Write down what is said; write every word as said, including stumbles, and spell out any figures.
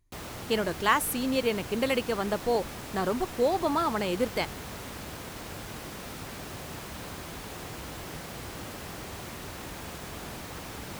என்னோட class senior என்னை கிண்டலடிக்க வந்தப்போ நான் ரொம்ப கோபமா அவனை எதிர்த்தேன்.